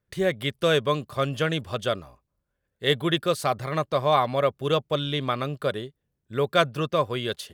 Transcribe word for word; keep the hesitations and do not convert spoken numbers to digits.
ମରାଠିଆ ଗୀତ ଏବଂ ଖଞ୍ଜଣି ଭଜନ, ଏଗୁଡ଼ିକ ସାଧାରଣତଃ ଆମର ପୁରପଲ୍ଲୀମାନଙ୍କରେ ଲୋକାଦୃତ ହୋଇଅଛି ।